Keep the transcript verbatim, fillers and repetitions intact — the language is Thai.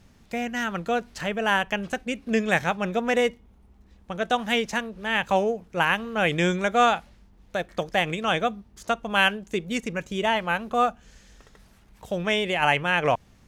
แก้หน้ามันก็ใช้เวลากันสักนิดนึงแหละครับมันก็ไม่ได้มันก็ต้องให้ช่างหน้าเขาล้างหน่อยนึงแล้วก็แต่ตกแต่งนิดหน่อยก็สักประมาณ สิบถึงยี่สิบ นาทีได้มั้งก็คงไม่ได้อะไรมากหรอก